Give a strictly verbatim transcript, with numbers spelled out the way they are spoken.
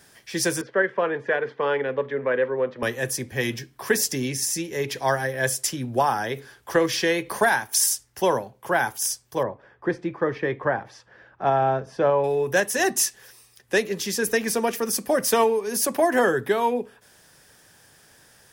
She says, it's very fun and satisfying, and I'd love to invite everyone to my Etsy page, Christy, C H R I S T Y, Crochet Crafts, plural, crafts, plural, Christy Crochet Crafts. Uh, so that's it. Thank, and she says, thank you so much for the support. So support her. Go